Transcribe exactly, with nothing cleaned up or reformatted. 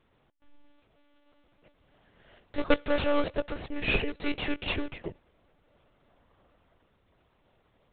Ты хоть, пожалуйста, посмеши ты чуть-чуть.